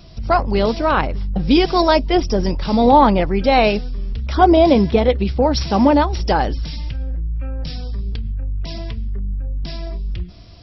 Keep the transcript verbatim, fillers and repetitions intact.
front-wheel drive. A vehicle like this doesn't come along every day. Come in and get it before someone else does.